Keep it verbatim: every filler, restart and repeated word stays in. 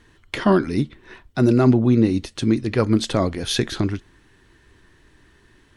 currently and the number we need to meet the government's target of six hundred.